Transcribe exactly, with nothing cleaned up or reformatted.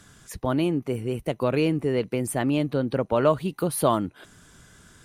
Exponentes de esta corriente del pensamiento antropológico son